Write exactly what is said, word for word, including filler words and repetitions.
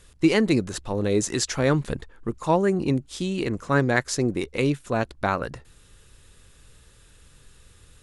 The ending of this Polonaise is triumphant, recalling in key and climaxing the A-flat ballad.